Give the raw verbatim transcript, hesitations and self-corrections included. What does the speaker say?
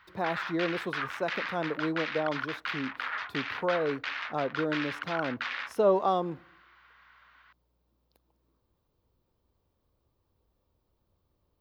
past year, and this was the second time that we went down just to to pray uh, during this time. So, um,